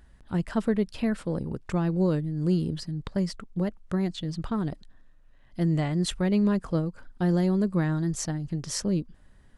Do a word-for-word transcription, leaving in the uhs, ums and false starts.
I covered it carefully with dry wood and leaves and placed wet branches upon it, and then, spreading my cloak, I lay on the ground and sank into sleep.